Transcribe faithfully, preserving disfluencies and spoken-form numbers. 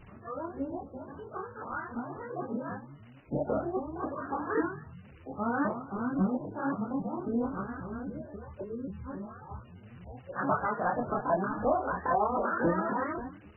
Apakah seratus persen itu atau